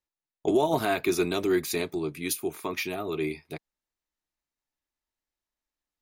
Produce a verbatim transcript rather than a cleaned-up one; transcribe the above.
A wall hack is another example of useful functionality that